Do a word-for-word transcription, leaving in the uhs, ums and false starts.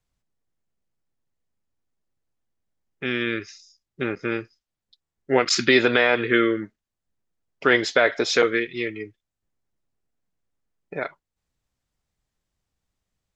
Mm, hmm Wants to be the man who brings back the Soviet Union. Yeah.